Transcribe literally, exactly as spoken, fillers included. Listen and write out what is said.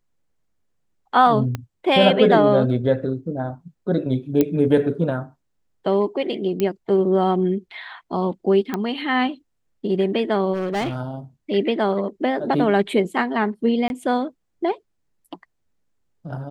Ừ. Ờ, Thế thế là quyết bây định là giờ nghỉ việc từ khi nào? Quyết định nghỉ, nghỉ, nghỉ việc từ khi nào? tớ quyết định nghỉ việc từ um, ờ, cuối tháng mười hai thì đến bây giờ đấy. À, Thì bây giờ b- vậy bắt đầu thì là chuyển sang làm freelancer đấy. à,